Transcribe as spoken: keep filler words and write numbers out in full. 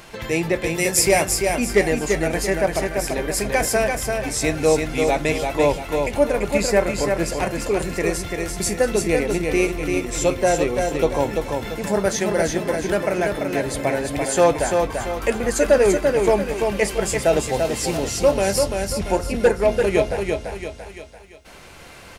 de independencia, y tenemos una receta para que celebres en casa diciendo Viva México. Encuentra noticias, reportes, artículos de interés visitando diariamente minnesota de hoy punto com. Información más oportuna para la comunidad hispana de Minnesota. El minnesota de hoy punto com es presentado por Decimos No Más y por Invergroup Toyota.